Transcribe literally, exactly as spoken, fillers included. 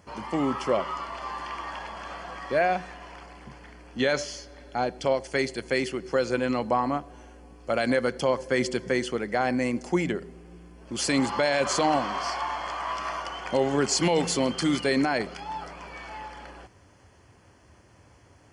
the food truck. Yeah? Yes, I talked face-to-face with President Obama, but I never talked face-to-face with a guy named Queter, who sings bad songs over at Smokes on Tuesday night.